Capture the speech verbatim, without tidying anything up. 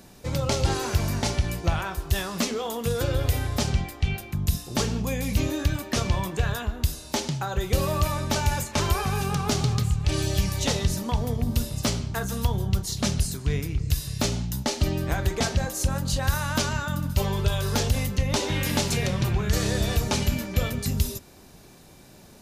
Life down here on earth. When will you come on down out of your glass house? Keep chasing moments as the moment slips away. Have you got that sunshine for that rainy day? Tell me where